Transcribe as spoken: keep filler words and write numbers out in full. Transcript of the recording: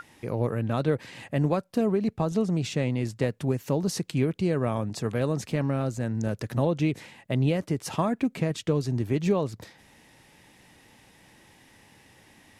or another. And what uh, really puzzles me, Shane, is that with all the security around surveillance cameras and uh, technology, and yet it's hard to catch those individuals.